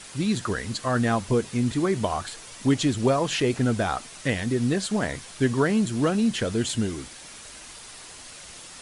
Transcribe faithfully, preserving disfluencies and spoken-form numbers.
These grains are now put into a box which is well shaken about, and in this way the grains run each other smooth.